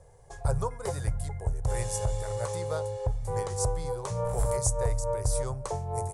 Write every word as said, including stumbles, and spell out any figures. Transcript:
A nombre del equipo de Prensa Alternativa, me despido con esta expresión en